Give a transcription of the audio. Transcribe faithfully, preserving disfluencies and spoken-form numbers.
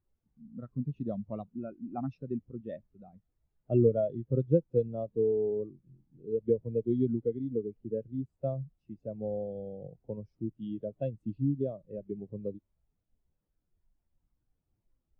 raccontaci un po' la, la, la nascita del progetto, dai. Allora, il progetto è nato, l'abbiamo fondato io e Luca Grillo, che è il chitarrista. Ci siamo conosciuti in realtà in Sicilia e abbiamo fondato